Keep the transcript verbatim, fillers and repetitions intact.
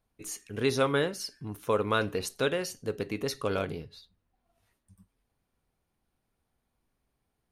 Petits rizomes formant estores de petites colònies.